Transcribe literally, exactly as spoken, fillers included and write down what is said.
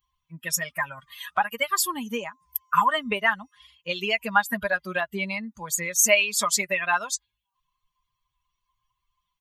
que es el calor. Para que te hagas una idea, ahora en verano, el día que más temperatura tienen pues es seis o siete grados.